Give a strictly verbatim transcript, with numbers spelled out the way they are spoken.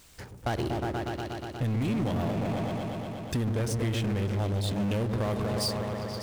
Buddy. And meanwhile, the investigation made almost no progress.